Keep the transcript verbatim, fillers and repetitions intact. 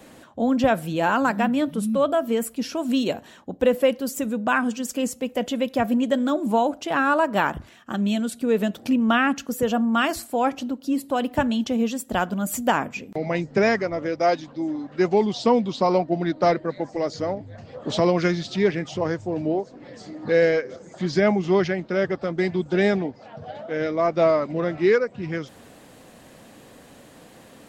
onde havia alagamentos toda vez que chovia. O prefeito Silvio Barros diz que a expectativa é que a avenida não volte a alagar, a menos que o evento climático seja mais forte do que historicamente é registrado na cidade. Uma entrega, na verdade, do devolução do salão comunitário para a população. O salão já existia, a gente só reformou. É, fizemos hoje a entrega também do dreno é, lá da Morangueira, que resolve